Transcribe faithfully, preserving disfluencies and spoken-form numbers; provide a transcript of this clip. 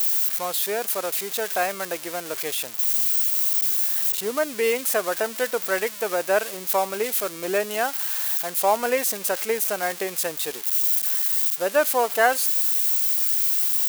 atmosphere for a future time and a given location. Human beings have attempted to predict the weather informally for millennia and formally since at least the nineteenth century. Weather forecasts